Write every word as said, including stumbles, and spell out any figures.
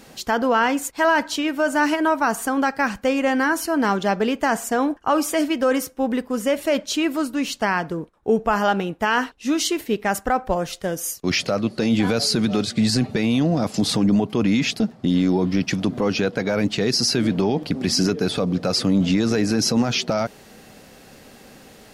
estaduais relativas à renovação da Carteira Nacional de Habilitação aos servidores públicos efetivos do Estado. O parlamentar justifica as propostas. O Estado tem diversos servidores que desempenham a função de motorista e o objetivo do projeto é garantir a esse servidor, que precisa ter sua habilitação em dias, a isenção nas taxas.